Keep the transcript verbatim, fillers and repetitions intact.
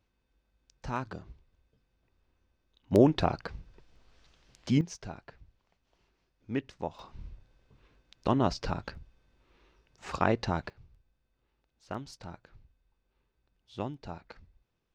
Tage. Montag, Dienstag, Mittwoch, Donnerstag, Freitag, Samstag, Sonntag,